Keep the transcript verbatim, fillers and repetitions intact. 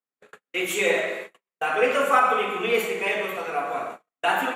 Deci, datorită faptului că nu este caietul ăsta de rapoarte, dați-l